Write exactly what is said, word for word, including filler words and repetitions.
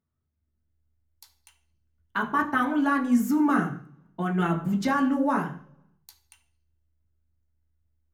Àpáta ńlá ni Zuma, ọ̀nà Àbújá ló wà.